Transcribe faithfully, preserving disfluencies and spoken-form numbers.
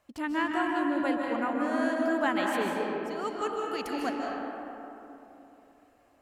बिथाङा गावनि मबाइल फनावनो गोबानायसै। जोबोद मुगैथावमोन!